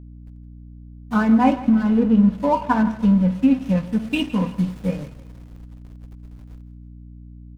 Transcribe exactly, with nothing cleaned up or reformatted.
I make my living forecasting the future for people, he said.